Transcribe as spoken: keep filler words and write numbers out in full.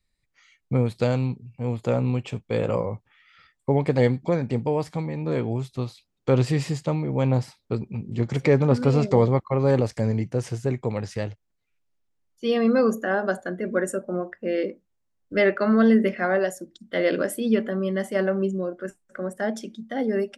Me gustan, me gustaban mucho, pero como que también con el tiempo vas cambiando de gustos. Pero sí, sí están muy buenas. Pues mm, yo creo que una de las cosas que más Sí, me acuerdo de las canelitas es del comercial. sí, a mí me gustaba bastante por eso como que ver cómo les dejaba la azuquita y algo así. Yo también hacía lo mismo, pues como estaba chiquita, yo de